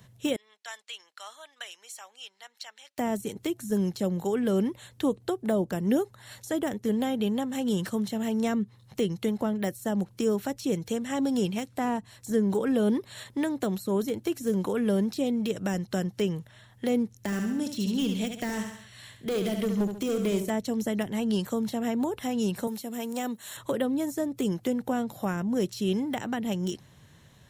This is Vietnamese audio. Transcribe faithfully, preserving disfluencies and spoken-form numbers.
Hiện toàn tỉnh có hơn bảy mươi sáu nghìn năm trăm ha diện tích rừng trồng gỗ lớn thuộc tốp đầu cả nước. Giai đoạn từ nay đến năm hai nghìn không trăm hai mươi lăm, tỉnh Tuyên Quang đặt ra mục tiêu phát triển thêm hai mươi nghìn ha rừng gỗ lớn, nâng tổng số diện tích rừng gỗ lớn trên địa bàn toàn tỉnh lên tám mươi chín nghìn ha. Để đạt được mục tiêu đề ra trong giai đoạn hai nghìn không trăm hai mươi mốt đến hai nghìn không trăm hai mươi lăm, Hội đồng Nhân dân tỉnh Tuyên Quang khóa mười chín đã ban hành nghị